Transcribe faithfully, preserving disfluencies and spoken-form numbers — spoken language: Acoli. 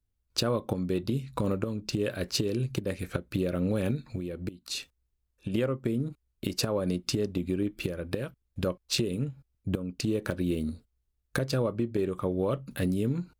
Cawa kombedi kono dong tye acel ki dakika pyera ang'wen wi abic. Liero piny i cawa ni tye digri pyera adek, dok ceng dong tye ka ryeny. Ka cawa bibedo ka wot anyim,